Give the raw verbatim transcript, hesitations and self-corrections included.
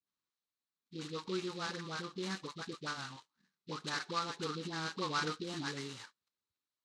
Bilboko hirugarren barrutian kokatuta dago, Otxarkoaga-Turdinagako barrutien alegia.